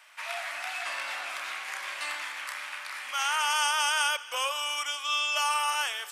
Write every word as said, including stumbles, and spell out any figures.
My boat of life